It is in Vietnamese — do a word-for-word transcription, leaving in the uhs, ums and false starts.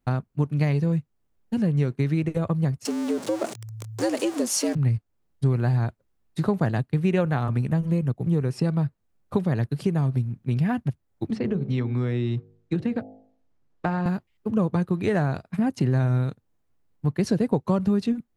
à, một ngày thôi rất là nhiều cái video âm nhạc trên YouTube ạ, rất là ít lượt xem này, rồi là chứ không phải là cái video nào mình đăng lên nó cũng nhiều lượt xem mà không phải là cứ khi nào mình mình hát mà cũng sẽ được nhiều người yêu thích ạ. Ba lúc đầu ba cứ nghĩ là hát chỉ là một cái sở thích của con thôi chứ